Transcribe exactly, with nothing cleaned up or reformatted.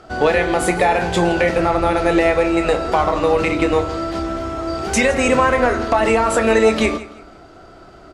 ഒരു M S സിക്കാരൻ ചൂണ്ടയിട്ട് നടന്നവനെന്ന ലേബലിൽ നിന്ന് പടർന്നുകൊണ്ടിരിക്കുന്നു. ചില തീരുമാനങ്ങൾ പരിഹാസങ്ങളിലേക്ക്